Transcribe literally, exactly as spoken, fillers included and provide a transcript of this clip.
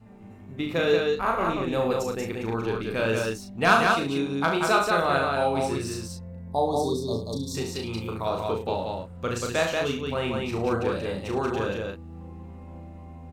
Because I don't even know what to think of Georgia, because now that you lose, I mean, South Carolina always is always is a decent team for college football, but especially playing Georgia, and Georgia